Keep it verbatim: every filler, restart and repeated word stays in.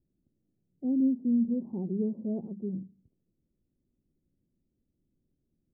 Anything to have your hair again.